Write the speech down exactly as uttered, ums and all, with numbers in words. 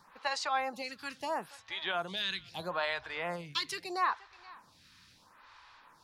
But that's who I am, Dana Cortez. D J Automatic. I go by Anthony A. I took a nap.